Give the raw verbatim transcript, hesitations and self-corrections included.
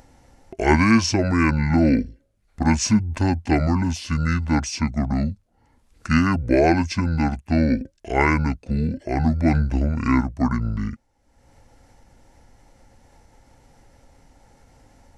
అదే సమయంలో ప్రసిద్ధ తమిళ సినీ దర్శకుడు కె బాలచందర్తో ఆయనకు అనుబంధం ఏర్పడింది.